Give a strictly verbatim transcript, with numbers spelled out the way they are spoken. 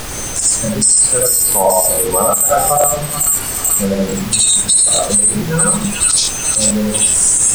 It's just small one and then just start moving now. And